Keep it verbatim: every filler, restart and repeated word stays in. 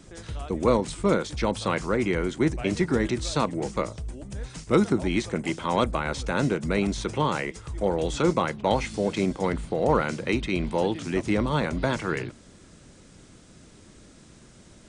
the world's first job-site radios with integrated subwoofer. Both of these can be powered by a standard mains supply or also by Bosch fourteen point four and eighteen volt lithium-ion batteries.